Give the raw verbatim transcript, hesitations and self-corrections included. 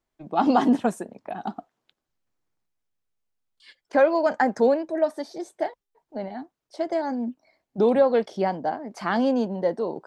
만들었으니까. 결국은 아니 돈 플러스 시스템 그냥 최대한 노력을 기한다. 장인인데도